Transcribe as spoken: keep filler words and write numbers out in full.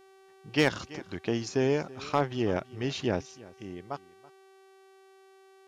Gerd De Keyser, Javier Mejías et Marc